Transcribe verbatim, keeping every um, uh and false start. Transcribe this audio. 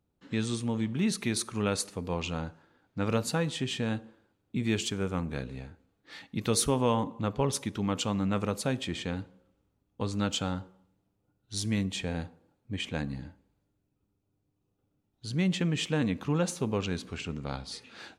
Jezus mówi, bliskie jest Królestwo Boże, nawracajcie się i wierzcie w Ewangelię. I to słowo na polski tłumaczone nawracajcie się oznacza zmieńcie myślenie. Zmieńcie myślenie. Królestwo Boże jest pośród was.